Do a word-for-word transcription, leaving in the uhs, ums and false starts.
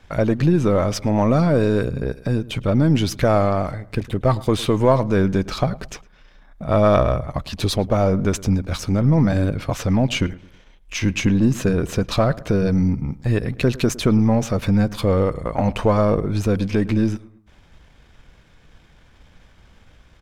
à l'église à ce moment-là, et, et tu vas même jusqu'à quelque part recevoir des, des tracts euh, alors, qui ne te sont pas destinés personnellement, mais forcément tu, tu, tu lis ces, ces tracts et, et quel questionnement ça fait naître en toi vis-à-vis de l'église?